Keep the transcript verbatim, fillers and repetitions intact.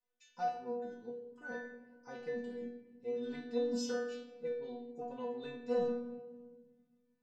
And it will Google, great. I can do a LinkedIn search. It will open up LinkedIn.